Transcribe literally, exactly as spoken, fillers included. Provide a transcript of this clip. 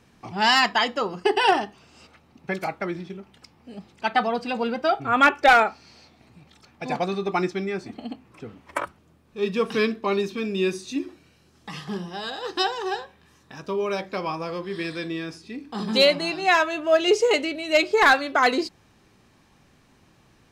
হ্যাঁ তাই তো। ফ্রেন্ড কাটটা বেশি ছিল, কাটটা বড় ছিল বলবে তো আমারটা। আচ্ছা আপাতত তো পানিশমেন্ট নিয়ে আসি, চল। এই যে ফ্রেন্ড পানিশমেন্ট নিয়ে এসেছি, এত বড় একটা বাঁধাকপি বেঁধে নিয়ে এসেছি। যেদিনই আমি বলি সেদিনই দেখি আমি পারিস